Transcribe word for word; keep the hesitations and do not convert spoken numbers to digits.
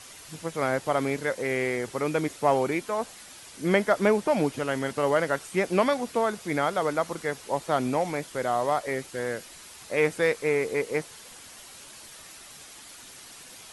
Esos personajes para mí eh, fueron de mis favoritos. Me, me gustó mucho el anime, te lo voy a negar. No me gustó el final, la verdad, porque, o sea, no me esperaba ese, ese, eh, eh, ese